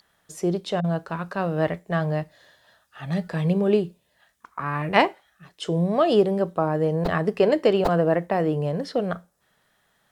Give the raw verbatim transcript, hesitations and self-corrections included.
சிரித்தாங்க, காக்காவை விரட்டினாங்க. ஆனால் கனிமொழி, அட சும்மா இருங்கப்பா, அது என்ன, அதுக்கு என்ன தெரியும், அதை விரட்டாதீங்கன்னு சொன்னான்.